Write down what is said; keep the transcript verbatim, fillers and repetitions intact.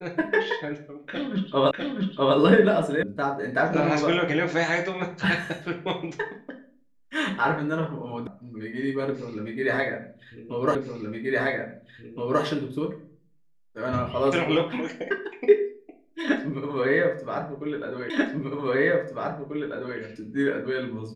مش حلو. آه، آه والله لا، اصل هي بتاع، انت عارف ان انا انا كل ما بقى اكلمك في اي حاجه تقوم في الموضوع. عارف ان انا ببقى مد- بيجي لي برد ولا بيجي لي حاجه، ما بروحش ولا بيجي لي حاجه، ما بروحش الدكتور. طب انا خلاص تروح ب- لامك. وهي بتبقى عارفه كل الادويه، وهي بتبقى عارفه كل الادويه، بتدي الادويه المظبوطه.